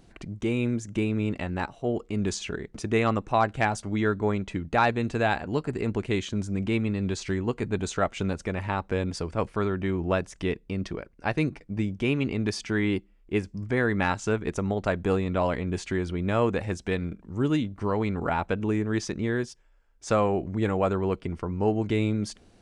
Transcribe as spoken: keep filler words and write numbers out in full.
games, gaming, and that whole industry. Today on the podcast, we are going to dive into that and look at the implications in the gaming industry, look at the disruption that's going to happen. So without further ado, let's get into it. I think the gaming industry is very massive. It's a multi-billion dollar industry, as we know, that has been really growing rapidly in recent years. So, you know, whether we're looking for mobile games,